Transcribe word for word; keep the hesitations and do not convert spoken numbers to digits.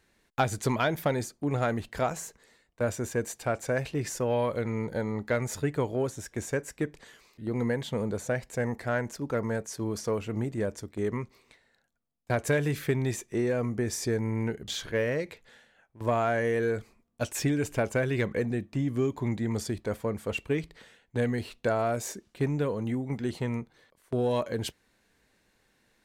Also zum einen fand ich es unheimlich krass, dass es jetzt tatsächlich so ein, ein ganz rigoroses Gesetz gibt, junge Menschen unter sechzehn keinen Zugang mehr zu Social Media zu geben. Tatsächlich finde ich es eher ein bisschen schräg, weil erzielt es tatsächlich am Ende die Wirkung, die man sich davon verspricht, nämlich dass Kinder und Jugendlichen vor